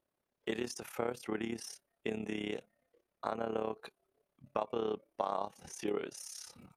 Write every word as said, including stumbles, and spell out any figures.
It is the first release in the Analogue Bubble Bath series.